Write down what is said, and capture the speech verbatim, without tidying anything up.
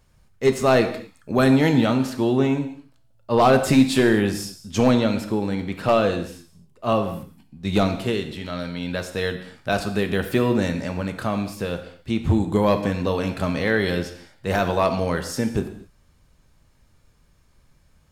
it's like when you're in young schooling, a lot of teachers join young schooling because of the young kids, you know what I mean? That's their, that's what they're, they're fielding. And when it comes to people who grow up in low income areas, they have a lot more sympathy